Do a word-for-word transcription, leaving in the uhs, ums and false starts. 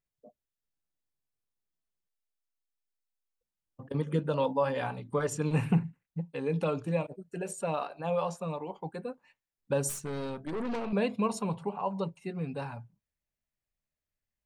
جميل جدا والله، يعني كويس ان اللي انت قلت لي. انا كنت لسه ناوي اصلا اروح وكده، بس آه، بيقولوا م- ميت مرسى مطروح افضل كتير من دهب.